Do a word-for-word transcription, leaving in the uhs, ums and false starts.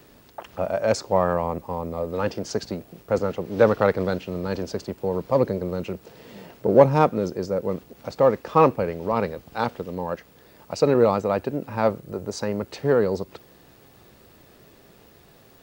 uh, Esquire on, on uh, the nineteen sixty presidential Democratic convention and the nineteen sixty-four Republican convention. But what happened is, is that when I started contemplating writing it after the march, I suddenly realized that I didn't have the, the same materials